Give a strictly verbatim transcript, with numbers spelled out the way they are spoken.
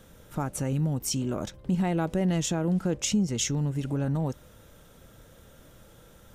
fața emoțiilor. Mihaela Pene își aruncă cincizeci și unu virgulă nouă